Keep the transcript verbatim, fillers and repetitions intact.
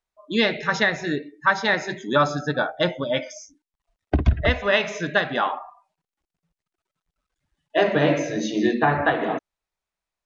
因为它现在是它现在是主要是这个 F X，F X 代表 F X 其实代代表